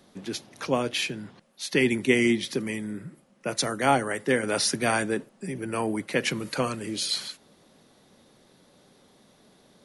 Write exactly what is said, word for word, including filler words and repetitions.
Just clutch and stayed engaged. I mean, that's our guy right there. That's the guy that, even though we catch him a ton, he's